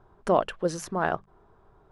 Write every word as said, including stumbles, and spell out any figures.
thought was a smile.